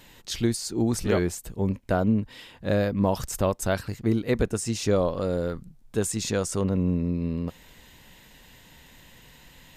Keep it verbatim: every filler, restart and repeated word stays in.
die Schlüsse auslöst. Ja. Und dann äh, macht es tatsächlich, weil eben das ist ja, äh, das ist ja so ein